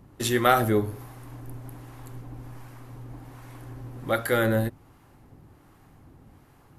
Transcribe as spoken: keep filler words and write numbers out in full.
De Marvel. Bacana.